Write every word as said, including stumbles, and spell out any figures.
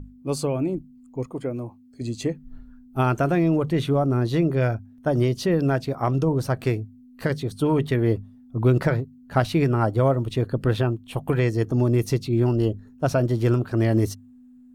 老师你过过着呢自己去啊当然我这需要拿这个但你去那就俺们都是给开始做这个跟开开始那叫我们去个不是像chocolate这么你自己用的那三节节目可能你